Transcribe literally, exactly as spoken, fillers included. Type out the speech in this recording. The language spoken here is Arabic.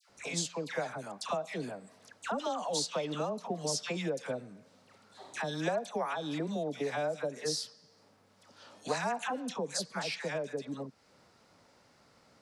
إن كان قائلا أما أوصيناكم وصية أن لا تعلموا بهذا الاسم، وها أنتم، اسمع الشهادة دي